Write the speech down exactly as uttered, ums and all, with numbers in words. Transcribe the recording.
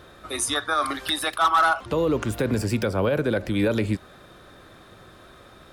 P siete dos mil quince cámara. Todo lo que usted necesita saber de la actividad legislativa.